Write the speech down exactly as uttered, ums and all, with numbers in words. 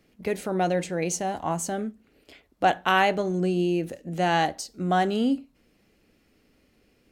Good for Mother Teresa. Awesome. But I believe that money